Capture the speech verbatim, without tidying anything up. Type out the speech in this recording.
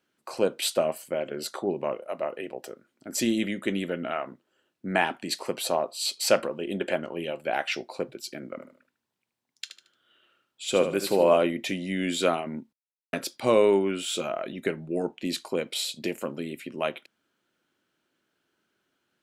clip stuff that is cool about about Ableton, and see if you can even um, map these clip shots separately, independently of the actual clip that's in them. So, so this, this will allow you to use um, its pose. Uh, you can warp these clips differently if you'd like.